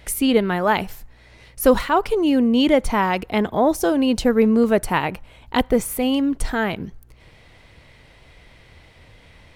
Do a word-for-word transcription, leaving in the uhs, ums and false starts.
succeed in my life. So how can you need a tag and also need to remove a tag at the same time?